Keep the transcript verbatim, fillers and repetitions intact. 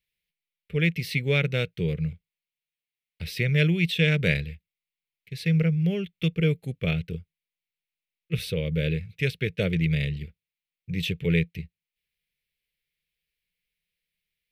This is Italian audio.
Poletti si guarda attorno. Assieme a lui c'è Abele, che sembra molto preoccupato. «Lo so, Abele, ti aspettavi di meglio», dice Poletti.